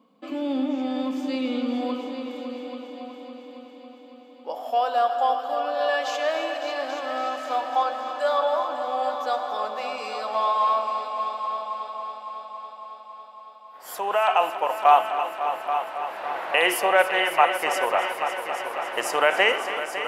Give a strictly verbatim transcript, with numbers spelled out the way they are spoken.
في الملك وخلق كل شيء فقدره تقديرا. সূরা আল ফুরকান এই সূরাটি মাক্কি সূরা। এই সূরাটি